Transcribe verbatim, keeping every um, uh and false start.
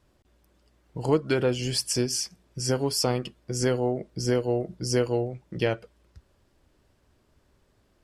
Route de la Justice, zéro cinq, zéro zéro zéro Gap